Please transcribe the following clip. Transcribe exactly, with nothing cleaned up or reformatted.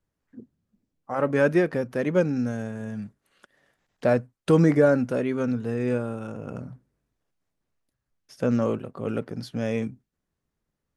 عربي هادية كانت تقريبا آه، بتاعت تومي جان تقريبا، اللي هي استنى اقول لك اقول لك كان اسمها ايه.